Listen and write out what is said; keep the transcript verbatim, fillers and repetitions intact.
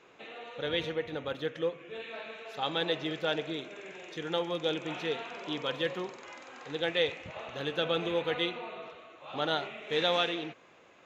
ప్రవేశపెట్టిన బడ్జెట్లో సామాన్య జీవితానికి చిరునవ్వు కల్పించే ఈ బడ్జెట్, ఎందుకంటే దళిత బంధు ఒకటి, మన పేదవారి